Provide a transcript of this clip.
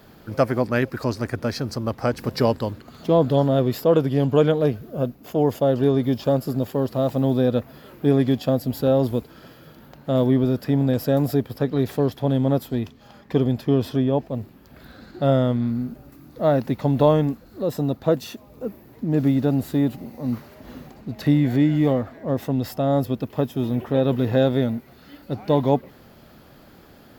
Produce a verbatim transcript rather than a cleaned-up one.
Difficult night because of the conditions on the pitch, but job done. Job done. Uh, we started the game brilliantly. Had four or five really good chances in the first half. I know they had a really good chance themselves, but uh, we were the team in the ascendancy. Particularly first twenty minutes, we could have been two or three up, and um, uh, they come down. Listen, the pitch, maybe you didn't see it on the T V or, or from the stands, but the pitch was incredibly heavy and it dug up.